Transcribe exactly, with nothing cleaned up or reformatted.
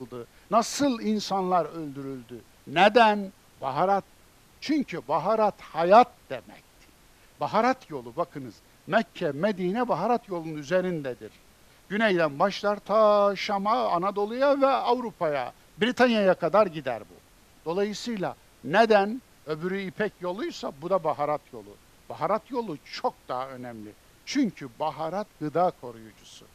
Nasıl insanlar öldürüldü? Neden? Baharat. Çünkü baharat hayat demekti. Baharat yolu bakınız. Mekke, Medine baharat yolunun üzerindedir. Güneyden başlar ta Şam'a, Anadolu'ya ve Avrupa'ya, Britanya'ya kadar gider bu. Dolayısıyla neden? Öbürü İpek yoluysa bu da baharat yolu. Baharat yolu çok daha önemli. Çünkü baharat gıda koruyucusu.